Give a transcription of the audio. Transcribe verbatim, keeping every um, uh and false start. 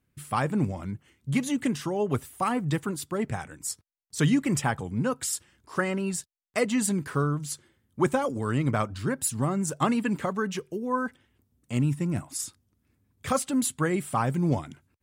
five in one gives you control with five different spray patterns, so you can tackle nooks, crannies, edges, and curves without worrying about drips, runs, uneven coverage, or anything else. Custom Spray five in one.